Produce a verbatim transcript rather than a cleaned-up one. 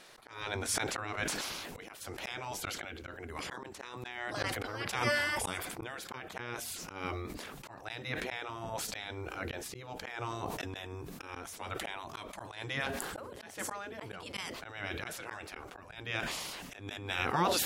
And in the center of it, we have some panels. There's gonna do, they're going to do a Harmontown there. Live Then Harmontown, Live with Nerds podcast, um, Portlandia panel, Stand Against Evil panel, and then uh, some other panel. Uh, Portlandia. Oh, did I say Portlandia? I no. You did. I mean, I, I said Harmontown, Portlandia. And then, uh, or I'll just